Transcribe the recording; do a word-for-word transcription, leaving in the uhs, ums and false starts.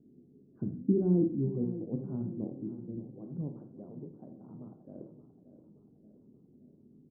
陳師奶要去火炭樂園徑揾個朋友一齊打麻將。